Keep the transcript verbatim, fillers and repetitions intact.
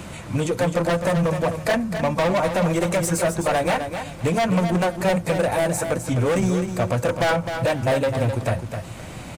Menunjukkan perkataan membuatkan, membawa atau mengirimkan sesuatu barangan dengan menggunakan kenderaan seperti lori, kapal terbang dan lain-lain pengangkutan.